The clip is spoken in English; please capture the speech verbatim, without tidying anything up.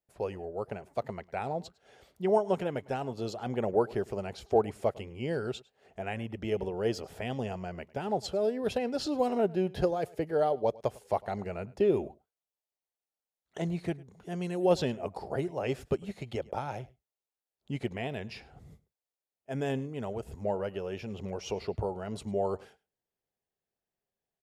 while you were working at fucking McDonald's. You weren't looking at McDonald's as, I'm going to work here for the next forty fucking years, and I need to be able to raise a family on my McDonald's. Well, you were saying, this is what I'm going to do till I figure out what the fuck I'm going to do. And you could, I mean, it wasn't a great life, but you could get by. You could manage. And then, you know, with more regulations, more social programs, more